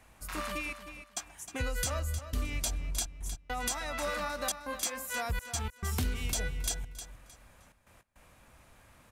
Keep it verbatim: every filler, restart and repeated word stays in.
Me gostoso que dá uma rebolada porque sabe.